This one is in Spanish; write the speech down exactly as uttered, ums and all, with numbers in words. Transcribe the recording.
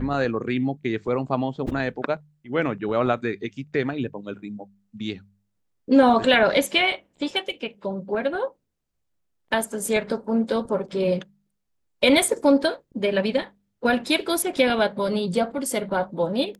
tema de los ritmos que fueron famosos en una época. Y bueno, yo voy a hablar de X tema y le pongo el ritmo viejo. No, claro, es que fíjate que concuerdo hasta cierto punto porque en ese punto de la vida, cualquier cosa que haga Bad Bunny, ya por ser Bad Bunny,